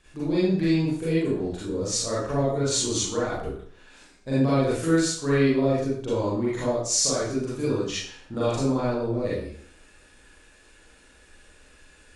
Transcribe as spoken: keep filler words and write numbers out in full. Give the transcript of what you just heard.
The wind being favorable to us, our progress was rapid, and by the first grey light at dawn we caught sight of the village not a mile away.